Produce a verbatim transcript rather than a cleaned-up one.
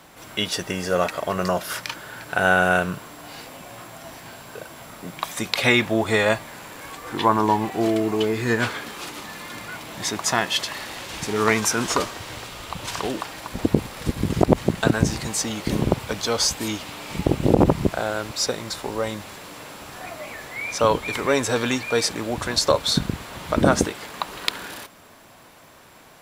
each of these are like on and off. Um, the cable here, if we run along all the way here, it's attached to the rain sensor. Oh. And as you can see, you can adjust the um, settings for rain. So if it rains heavily, basically watering stops. Fantastic.